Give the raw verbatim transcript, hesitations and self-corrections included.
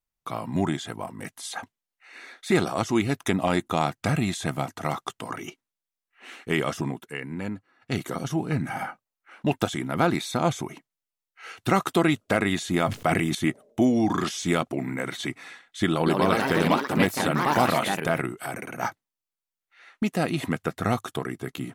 rankka, muriseva metsä. Siellä asui hetken aikaa tärisevä traktori. Ei asunut ennen, eikä asu enää, mutta siinä välissä asui. Traktori tärisi ja pärisi, puursi ja punnersi, sillä oli valehtelematta metsän paras täryärrä. Mitä ihmettä traktori teki